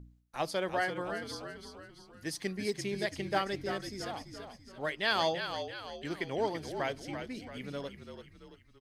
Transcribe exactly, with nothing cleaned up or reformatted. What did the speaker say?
outside of Brian Burns, this can be a team that can dominate the N F C South. Right now, you look at New Orleans, it's probably the team to beat, even though like,